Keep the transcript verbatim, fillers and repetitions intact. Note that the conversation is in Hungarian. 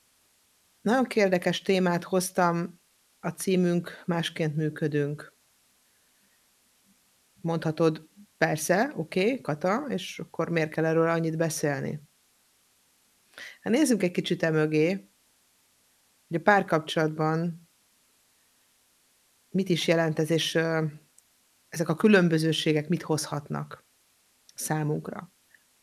Nagyon k érdekes témát hoztam, a címünk "Másként működünk". Mondhatod: "Persze, oké, kata, és akkor miért kell erről annyit beszélni?" Hát nézzünk egy kicsit emögé, hogy a párkapcsolatban mit is jelent ez, és ö, ezek a különbözőségek mit hozhatnak számunkra.